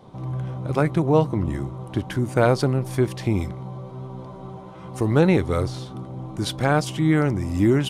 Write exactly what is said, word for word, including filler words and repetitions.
I'd like to welcome you to two thousand fifteen. For many of us, this past year and the years